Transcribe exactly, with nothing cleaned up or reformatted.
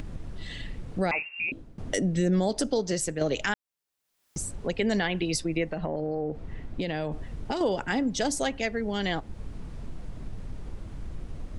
Right. The multiple disability. I, like in the nineties, we did the whole, you know, oh, I'm just like everyone else.